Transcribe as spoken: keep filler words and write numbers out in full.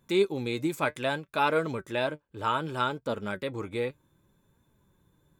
ते उमेदी फाटल्यान कारण म्हटल्यार ल्हान ल्हान तरणाटे भुरगे